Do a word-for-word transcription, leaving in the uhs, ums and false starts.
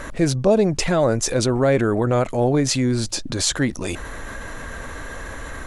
His budding talents as a writer were not always used discreetly.